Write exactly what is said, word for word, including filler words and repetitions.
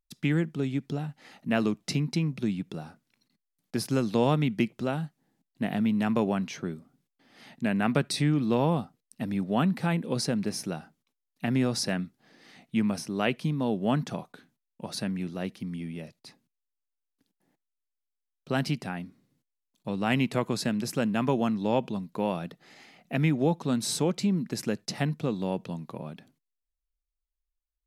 spirit bluyupla, na lo tingting bluyupla. This la law mi bigpla, na ami number one true. Na number two law, ami one kind osem disla. Ami osem, you must like him o one talk, osem you like him you yet. Plenty time. O laini talk osem disla number one law blong God, ami woklon sortim disla tenpla law blong God.